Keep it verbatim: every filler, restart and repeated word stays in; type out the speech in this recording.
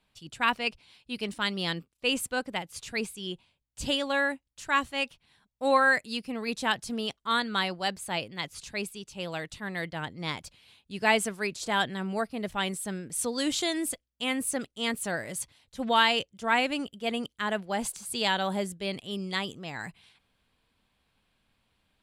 T Traffic. You can find me on Facebook. That's Tracy Taylor Traffic. Or you can reach out to me on my website, and that's tracy taylor turner dot net. You guys have reached out, and I'm working to find some solutions and some answers to why driving, getting out of West Seattle has been a nightmare.